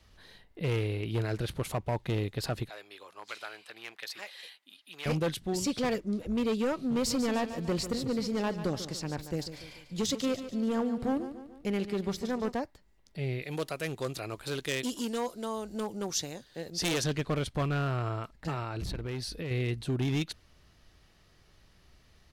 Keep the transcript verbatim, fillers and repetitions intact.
Eh, i en altres pues, fa poc que, que s'ha ficat en vigor, no? Per tant enteníem que sí. I, i n'hi ha un dels punts... Sí, clar, mire, jo m'he assenyalat, dels tres m'he assenyalat dos que s'han abstès. Jo sé que n'hi ha un punt en el que vostès han votat? Eh, hem votat en contra, no? Que és el que... I, i no, no, no, no ho sé. Eh? Sí, és el que correspon a, als serveis eh, jurídics.